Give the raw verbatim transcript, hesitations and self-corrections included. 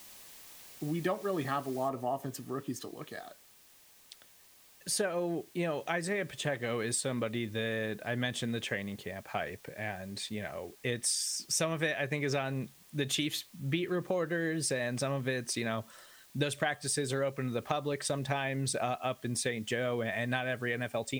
we don't really have a lot of offensive rookies to look at. So, you know, Isaiah Pacheco is somebody that I mentioned the training camp hype, and, you know, it's some of it I think is on the Chiefs beat reporters, and some of it's, you know, those practices are open to the public sometimes uh, up in Saint Joe, and not every N F L team